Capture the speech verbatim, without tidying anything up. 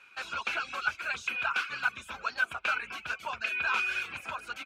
bloccando la crescita della disuguaglianza tra reddito e povertà. Mi sforzo di